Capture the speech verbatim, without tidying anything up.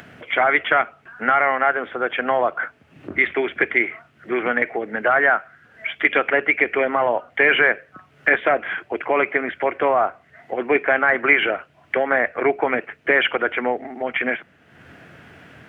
Čavića. Naravno, nadam se da će Novak isto uspeti da uzme neku od medalja. Što se tiče atletike, to je malo teže. E sad, od kolektivnih sportova, odbojka je najbliža tome, rukomet, teško da ćemo moći nešto